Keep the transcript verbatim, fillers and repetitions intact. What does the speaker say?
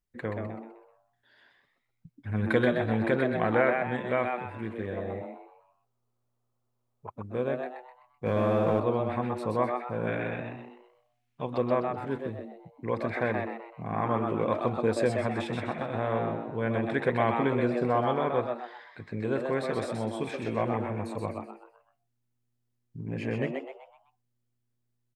كون. احنا بنتكلم احنا بنتكلم على لاعب لاعب في افريقيا، واخد بالك. فطبعا محمد صلاح آه، افضل لاعب افريقي في الوقت الحالي، عمل ارقام قياسيه محدش هنا حققها، ويعني ابو تريكه مع كل الانجازات اللي عملها بس كانت انجازات كويسه، بس ما وصلش للي عمله محمد صلاح. مش هيك؟